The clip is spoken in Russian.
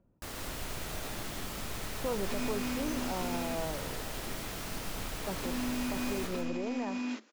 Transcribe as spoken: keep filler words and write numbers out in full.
Тоже такой фильм, э, как вот в последнее время